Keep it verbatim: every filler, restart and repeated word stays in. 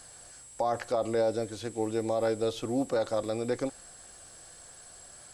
पाठ कर लिया जां किसी कोल जे महाराज दा स्वरूप है कर लैंदे। लेकिन